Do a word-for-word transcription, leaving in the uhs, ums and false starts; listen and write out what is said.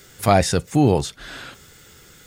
sacrifice of fools.